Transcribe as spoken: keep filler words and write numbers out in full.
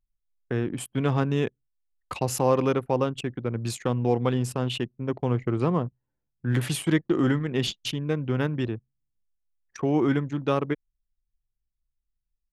Eee, üstüne, hani, kas ağrıları falan çekiyordu. Hani, biz şu an normal insan şeklinde konuşuyoruz ama Luffy sürekli ölümün eşiğinden dönen biri. Çoğu ölümcül darbe